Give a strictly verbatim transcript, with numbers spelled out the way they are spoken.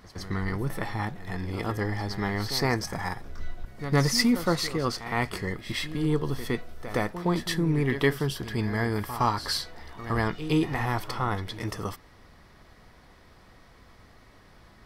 has Mario with the hat, and the other has Mario sans the hat. Now to see if our scale is accurate, we should be able to fit that zero point two meter difference between Mario and Fox around eight and a half times into the